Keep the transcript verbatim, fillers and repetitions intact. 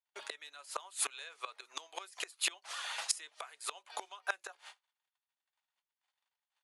et menaçant soulève de nombreuses questions. C'est par exemple comment interpréter